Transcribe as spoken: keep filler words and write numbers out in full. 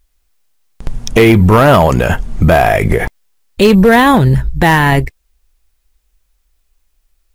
A brown bag. A brown bag.